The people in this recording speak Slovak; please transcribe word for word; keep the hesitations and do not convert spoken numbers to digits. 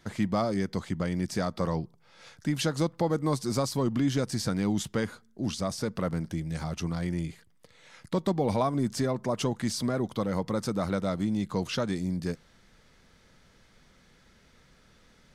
Chyba je to chyba iniciátorov. Tí však zodpovednosť za svoj blížiaci sa neúspech už zase preventívne hádžu na iných. Toto bol hlavný cieľ tlačovky Smeru, ktorého predseda hľadá vinníkov všade inde.